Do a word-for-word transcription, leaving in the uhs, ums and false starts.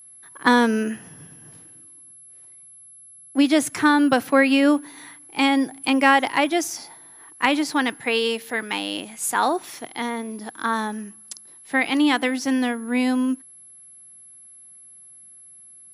Um, we just come before you, and and God, I just I just want to pray for myself and um, for any others in the room